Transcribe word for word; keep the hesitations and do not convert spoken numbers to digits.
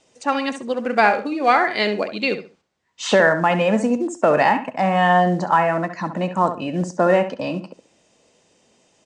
telling us a little bit about who you are and what you do. Sure. My name is Eden Spodek, and I own a company called Eden Spodek Incorporated